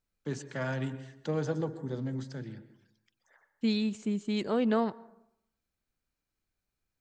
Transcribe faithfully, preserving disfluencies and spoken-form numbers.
pescar y todas esas locuras me gustaría. Sí, sí, sí. Uy, no.